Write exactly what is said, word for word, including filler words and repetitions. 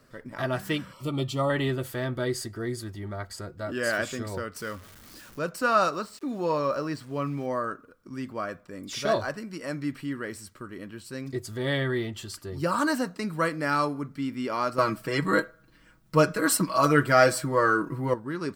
right now. And I think the majority of the fan base agrees with you, Max. That that's yeah, for I think sure. so too. Let's uh let's do uh, at least one more league-wide thing. Sure. I, I think the M V P race is pretty interesting. It's very interesting. Giannis, I think right now would be the odds-on favorite, but there's some other guys who are who are really